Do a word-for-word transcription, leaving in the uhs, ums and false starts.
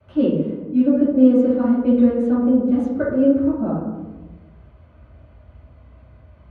Keith, you look at me as if I had been doing something desperately improper.